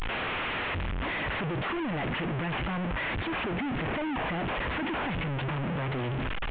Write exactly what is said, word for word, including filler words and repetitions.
For the twin electric breast pump, just repeat the same steps for the second pump body.